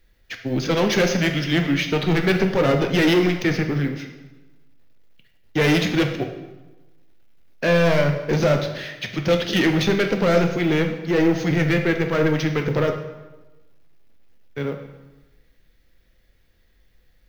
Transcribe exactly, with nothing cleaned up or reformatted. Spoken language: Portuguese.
Tipo, se eu não tivesse lido os livros, tanto que a primeira temporada, e aí eu me interessei pelos livros. E aí, tipo, depois... É, exato. Tipo, tanto que eu gostei da primeira temporada, fui ler, e aí eu fui rever a primeira temporada e eu gostei da primeira temporada. Entendeu?